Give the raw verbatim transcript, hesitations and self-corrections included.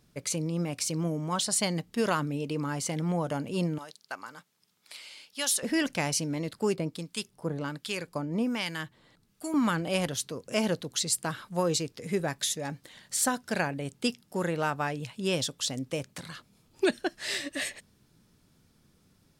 nimeksi muun muassa sen pyramidimaisen muodon innoittamana. Jos hylkäisimme nyt kuitenkin Tikkurilan kirkon nimenä, kumman ehdostu, ehdotuksista voisit hyväksyä? Sacra de Tikkurila vai Jeesuksen tetra?